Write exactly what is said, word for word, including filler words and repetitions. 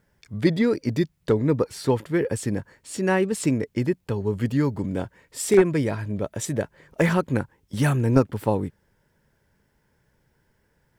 Video edit ꯇꯧꯅꯕ software ꯑꯁꯤꯅ ꯁꯤꯟꯅꯥꯏꯕꯁꯤꯡꯅ edit ꯇꯧꯕ ꯚꯤꯗꯤꯑꯣꯒꯨꯝꯅ ꯁꯦꯝꯕ ꯌꯥꯍꯟꯕ ꯑꯁꯤꯗ ꯑꯩꯍꯥꯛꯅ ꯌꯥꯝꯅ ꯉꯛꯄ ꯐꯥꯎꯋꯤ ꯫